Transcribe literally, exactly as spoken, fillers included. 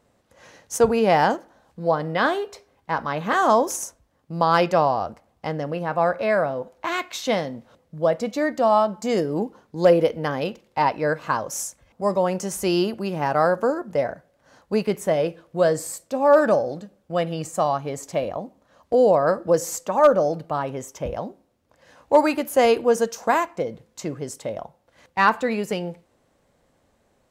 So we have one night at my house, my dog. And then we have our arrow, action. What did your dog do late at night at your house? We're going to see we had our verb there. We could say was startled when he saw his tail, or was startled by his tail, or we could say was attracted to his tail. After using